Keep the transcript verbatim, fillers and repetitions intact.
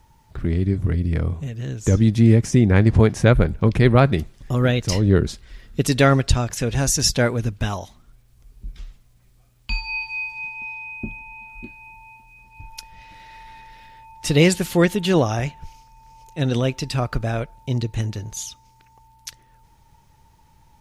Creative radio. It is. W G X C ninety point seven. Okay, Rodney. All right. It's all yours. It's a Dharma talk, so it has to start with a bell. Today is the fourth of July, and I'd like to talk about independence.